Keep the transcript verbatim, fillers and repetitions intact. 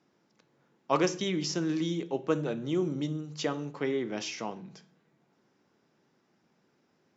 Auguste recently opened a new Min Chiang Kueh restaurant